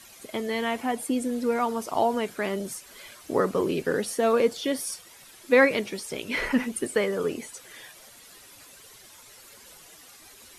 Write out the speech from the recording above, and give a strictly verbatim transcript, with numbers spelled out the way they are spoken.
And then I've had seasons where almost all my friends were believers. So it's just very interesting, to say the least.